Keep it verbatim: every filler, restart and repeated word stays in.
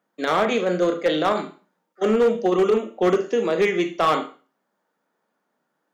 நாடி வந்தோர்க்கெல்லாம் பொன்னும் பொருளும் கொடுத்து மகிழ்வித்தான்.